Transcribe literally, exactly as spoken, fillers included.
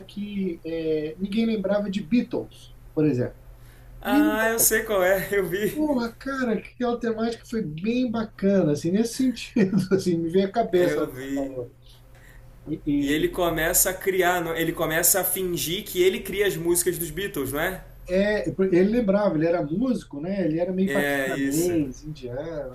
que é, ninguém lembrava de Beatles, por exemplo. Ah, eu sei qual é, eu vi. Porra, cara, aquela temática foi bem bacana, assim, nesse sentido, assim, me veio à cabeça. Eu vi. E, e... e ele começa a criar, ele começa a fingir que ele cria as músicas dos Beatles, não é? É, ele lembrava, ele era músico, né? Ele era meio paquistanês, indiano.